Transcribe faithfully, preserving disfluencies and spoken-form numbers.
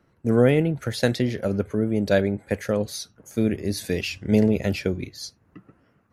The remaining percentage of the Peruvian diving petrel's food is fish, mainly anchovies.